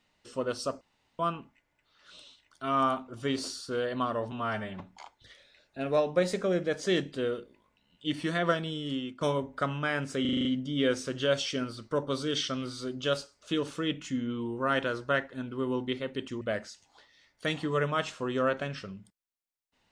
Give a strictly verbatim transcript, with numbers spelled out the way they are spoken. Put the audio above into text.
for the support one uh, this uh, amount of money. And well, basically that's it. Uh, if you have any co comments, ideas, suggestions, propositions, just feel free to write us back and we will be happy to back. Thank you very much for your attention.